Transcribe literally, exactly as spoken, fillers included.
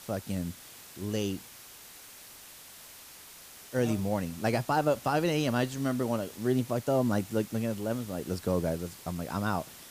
fucking late, early morning. Like at five five a m. I just remember when I really fucked up. I'm like look, looking at the lemons, like let's go guys. Let's, I'm like I'm out.